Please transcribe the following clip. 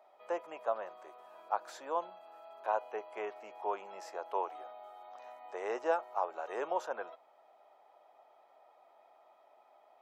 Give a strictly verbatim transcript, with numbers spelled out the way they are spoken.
técnicamente acción catequético-iniciatoria. De ella hablaremos en el